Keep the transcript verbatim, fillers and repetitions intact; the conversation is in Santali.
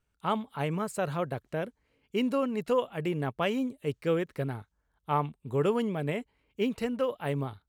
ᱟᱢ ᱟᱭᱢᱟ ᱥᱟᱨᱦᱟᱣ ᱰᱟᱠᱛᱟᱨ, ᱤᱧ ᱫᱚ ᱱᱤᱛᱚᱜ ᱟᱹᱰᱤ ᱱᱟᱯᱟᱭᱤᱧ ᱟᱹᱭᱠᱟᱹᱣᱮᱫ ᱠᱟᱱᱟ ᱾ ᱟᱢ ᱜᱚᱲᱚᱣᱟᱹᱧ ᱢᱟᱱᱮ ᱤᱧ ᱴᱷᱮᱱ ᱫᱚ ᱟᱭᱢᱟ ᱾